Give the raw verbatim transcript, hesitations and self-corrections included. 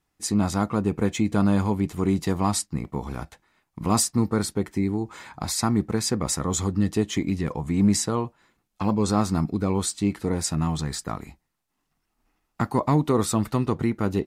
si na základe prečítaného vytvoríte vlastný pohľad, vlastnú perspektívu a sami pre seba sa rozhodnete, či ide o výmysel alebo záznam udalostí, ktoré sa naozaj stali. Ako autor som v tomto prípade